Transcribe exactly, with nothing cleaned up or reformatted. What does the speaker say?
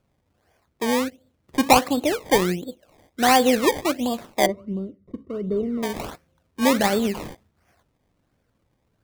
o que está acontecendo. Mas existe alguma forma que podemos mudar isso?